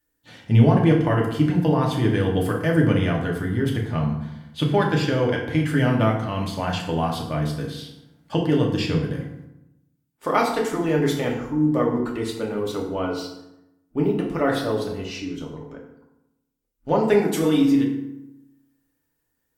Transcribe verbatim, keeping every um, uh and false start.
And you want to be a part of keeping philosophy available for everybody out there for years to come, support the show at patreon.com slash philosophize this. Hope you love the show today. For us to truly understand who Baruch de Spinoza was, we need to put ourselves in his shoes a little bit. One thing that's really easy to